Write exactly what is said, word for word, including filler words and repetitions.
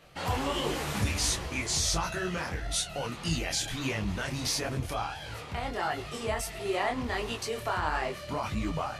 This is Soccer Matters on E S P N ninety-seven point five. And on E S P N ninety-two point five. Brought to you by